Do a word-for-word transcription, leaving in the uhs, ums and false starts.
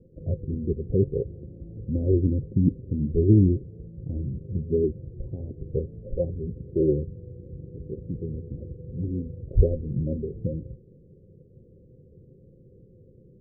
After we get the purple, now we're going to see some blue on the very top of quadrant four. That's what people are looking at. Weird quadrant number thing.